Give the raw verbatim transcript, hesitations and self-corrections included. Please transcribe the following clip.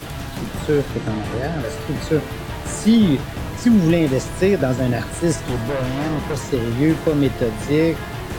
Sûr qui est en arrière, la structure. Si, si vous voulez investir dans un artiste qui est bohème, pas sérieux, pas méthodique,